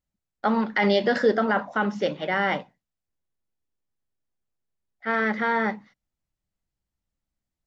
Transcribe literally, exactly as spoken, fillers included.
ต้องอันนี้ก็คือต้องรับความเสี่ยงให้ได้ถ้าถ้า